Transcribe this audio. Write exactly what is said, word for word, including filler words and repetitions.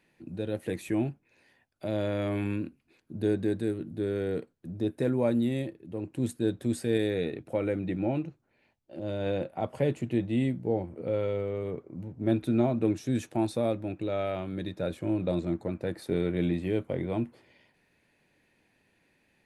de réflexion, euh, de, de, de, de, de t'éloigner donc tous de tous ces problèmes du monde. Euh, après, tu te dis, bon, euh, maintenant, donc je, je prends ça, donc la méditation dans un contexte religieux, par exemple.